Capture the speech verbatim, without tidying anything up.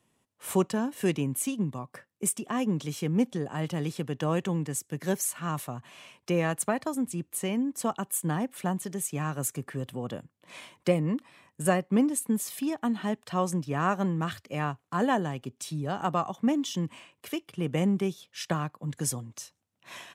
Futter für den Ziegenbock ist die eigentliche mittelalterliche Bedeutung des Begriffs Hafer, der zweitausendsiebzehn zur Arzneipflanze des Jahres gekürt wurde. Denn seit mindestens viereinhalbtausend Jahren macht er allerlei Getier, aber auch Menschen quicklebendig, stark und gesund.